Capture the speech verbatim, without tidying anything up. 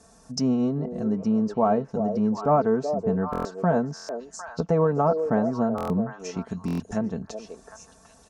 Dean and the dean's wife and the dean's daughters had been her best friends, but they were not friends on whom she could be dependent.